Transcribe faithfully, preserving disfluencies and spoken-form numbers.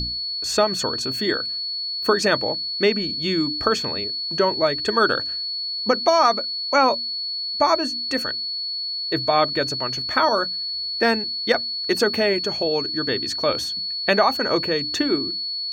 some sorts of fear. For example, maybe you, personally, don't like to murder. But Bob, well, Bob is different. If Bob gets a bunch of power, then, yep, it's okay to hold your babies close. And often okay, too,